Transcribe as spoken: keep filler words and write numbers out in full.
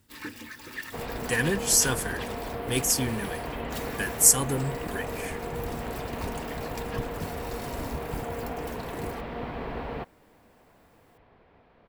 Damage suffered makes you knowing, but seldom rich.